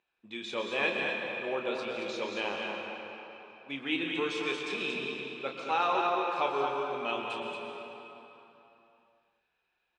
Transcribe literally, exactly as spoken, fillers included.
Do so then, nor does he do so now. We read in verse fifteen, the cloud covered the mountain.